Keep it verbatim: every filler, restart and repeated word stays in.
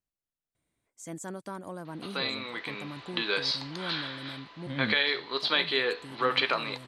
Sen sanotaan olevan ihmisen rakentaman kulttuurin luonnollinen. Okay, let's make it rotate on the